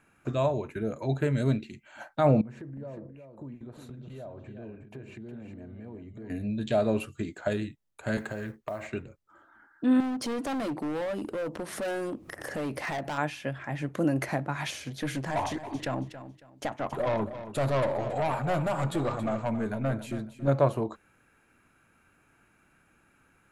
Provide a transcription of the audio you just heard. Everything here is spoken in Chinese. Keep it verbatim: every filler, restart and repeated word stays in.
知道，我觉得 OK 没问题。那我们是不是要雇一个司机啊？我觉得这十个人里面没有一个人的驾照是可以开开开巴士的。嗯，其实在美国，呃，不分可以开巴士还是不能开巴士，就是它只有一张驾照。哦，驾照，哦哇，那那这个还蛮方便的。那其实那到时候